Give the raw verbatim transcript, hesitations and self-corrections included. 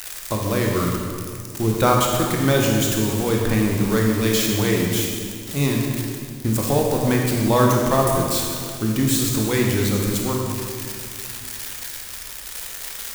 of labor, who adopts crooked measures to avoid paying the regulation wage, and, in the hope of making larger profits, reduces the wages of his workmen.